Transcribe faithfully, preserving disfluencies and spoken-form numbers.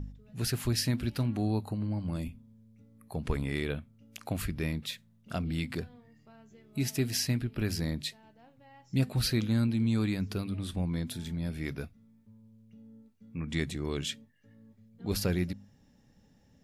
Você foi sempre tão boa como uma mãe, companheira, confidente, amiga, e esteve sempre presente, me aconselhando e me orientando nos momentos de minha vida. No dia de hoje, gostaria de